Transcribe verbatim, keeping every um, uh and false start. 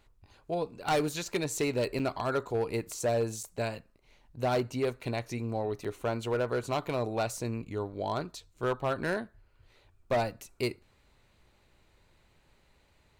Well, I was just going to say that in the article, it says that the idea of connecting more with your friends or whatever, it's not going to lessen your want for a partner, but it